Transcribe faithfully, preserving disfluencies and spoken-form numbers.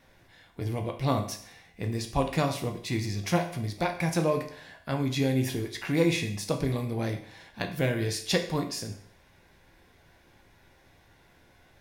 with Robert Plant. In this podcast, Robert chooses a track from his back catalogue and we journey through its creation, stopping along the way at various checkpoints and